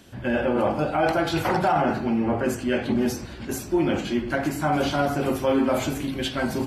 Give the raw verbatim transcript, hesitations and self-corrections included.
Europy, ale także fundament Unii Europejskiej, jakim jest spójność, czyli takie same szanse rozwoju dla wszystkich mieszkańców